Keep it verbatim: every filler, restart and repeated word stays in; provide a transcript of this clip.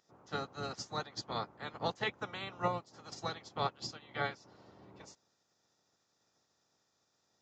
to the sledding spot. And I'll take the main roads to the sledding spot just so you guys